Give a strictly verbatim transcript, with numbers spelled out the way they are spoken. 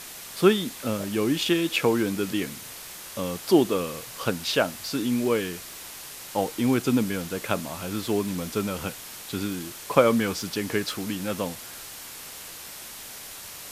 所以呃，有一些球员的脸，呃，做的很像，是因为哦，因为真的没有人在看吗？还是说你们真的很就是快要没有时间可以处理那种